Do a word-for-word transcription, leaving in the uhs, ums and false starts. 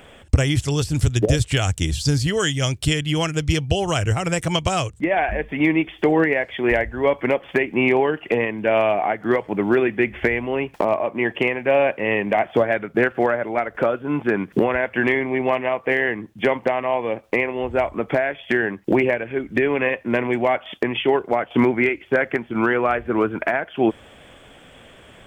but I used to listen for the yep. disc jockeys. Since you were a young kid, you wanted to be a bull rider. How did that come about? Yeah, it's a unique story, actually. I grew up in upstate New York, and uh, I grew up with a really big family uh, up near Canada, and I, so I had, therefore, I had a lot of cousins, and one afternoon we went out there and jumped on all the animals out in the pasture, and we had a hoot doing it, and then we watched, in short, watched the movie Eight Seconds and realized it was an actual